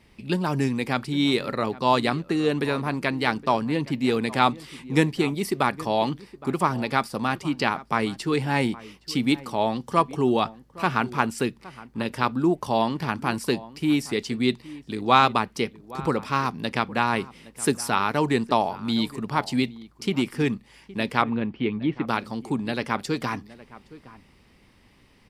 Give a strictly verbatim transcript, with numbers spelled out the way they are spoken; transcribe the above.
อีกเรื่องราวหนึ่งนะครับที่เราก็ย้ำเตือนประชาสัมพันธ์กันอย่างต่อเนื่องทีเดียวนะครับเงินเพียงยี่สิบบาทของคุณผู้ฟังนะครับสามารถที่จะไปช่วยให้ชีวิตของครอบครัวทหารผ่านศึกนะครับลูกของทหารผ่านศึกที่เสียชีวิตหรือว่าบาดเจ็บทุพพลภาพนะครับได้ศึกษาเล่าเรียนต่อมีคุณภาพชีวิตที่ดีขึ้นนะครับเงินเพียงยี่สิบบาทของคุณนั่นแหละครับช่วยกัน